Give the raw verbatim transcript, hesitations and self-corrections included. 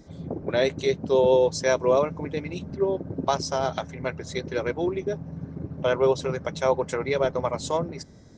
Una vez que esto sea aprobado en el Comité de Ministros, pasa a firmar el Presidente de la República, para luego ser despachado a Contraloría para tomar razón y